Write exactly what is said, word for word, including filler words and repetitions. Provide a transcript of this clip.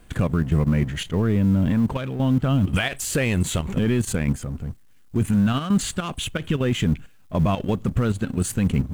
coverage of a major story in uh, in quite a long time. That's saying something. It is saying something. With nonstop speculation about what the president was thinking.